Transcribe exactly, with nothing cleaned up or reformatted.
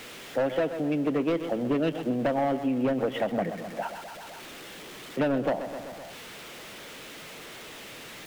러시아 국민들에게 전쟁을 정당화하기 위한 것이라고 말했습니다. 이러면서